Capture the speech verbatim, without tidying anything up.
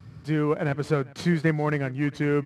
do an episode Tuesday morning on YouTube.